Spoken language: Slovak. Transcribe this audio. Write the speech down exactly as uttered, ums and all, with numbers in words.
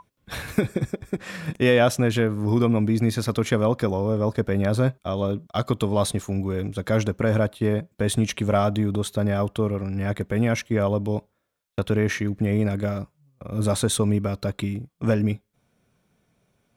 Je jasné, že v hudobnom biznise sa točia veľké love, veľké peniaze, ale ako to vlastne funguje? Za každé prehratie pesničky v rádiu dostane autor nejaké peniažky, alebo sa to rieši úplne inak a zase som iba taký veľmi?